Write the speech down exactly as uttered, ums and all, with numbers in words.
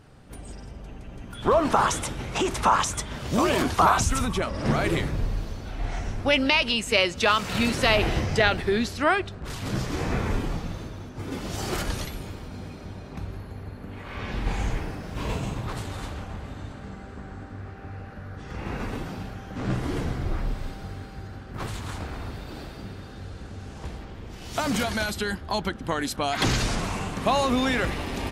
Run fast, hit fast, win fast. Master the jump, right here. When Maggie says jump, you say, down whose throat? I'm Jump Master. I'll pick the party spot. Follow the leader.